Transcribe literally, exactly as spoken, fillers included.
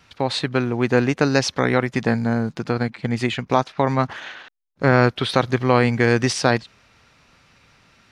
possible with a little less priority than uh, the tokenization platform uh, to start deploying uh, this side.